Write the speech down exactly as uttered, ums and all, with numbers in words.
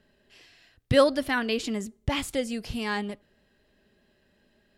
Build the foundation as best as you can.